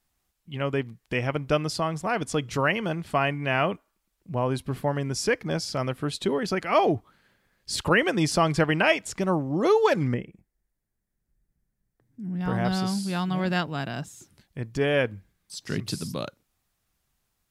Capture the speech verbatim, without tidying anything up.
you know, they they haven't done the songs live. It's like Draymond finding out while he's performing The Sickness on their first tour. He's like, oh, screaming these songs every night's going to ruin me. We all Perhaps know. We all know where that led us. It did. Straight Some, to the butt.